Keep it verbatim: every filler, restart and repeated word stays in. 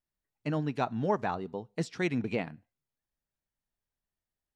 and only got more valuable as trading began.